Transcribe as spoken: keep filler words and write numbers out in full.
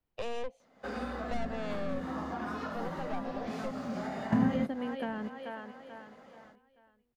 es la de Salvaje. Ay, esa me encanta.